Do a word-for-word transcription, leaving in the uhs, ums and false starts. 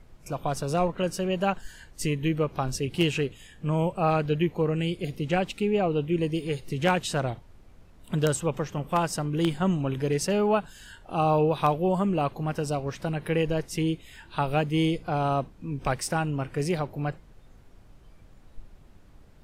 لخوا سزا ورکړل شوې ده چې دوی به پانسۍ کېږي. نو د دوی کورنۍ احتجاج کوي او د دوی له دې احتجاج سره د صوبه پښتونخوا اسمبلی هم ملګرې سوې وه او هغو هم له حکومته زه غوښتنه کړې ده چې هغه د پاکستان مرکزي حکومت